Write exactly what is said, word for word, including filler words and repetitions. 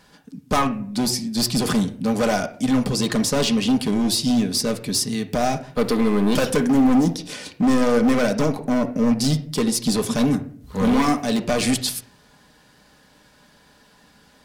parle de, de schizophrénie. Donc voilà, ils l'ont posé comme ça. J'imagine qu'eux aussi euh, savent que c'est pas pathognomonique. pathognomonique mais, euh, mais voilà, donc on, on dit qu'elle est schizophrène. Ouais. Au moins, elle n'est pas juste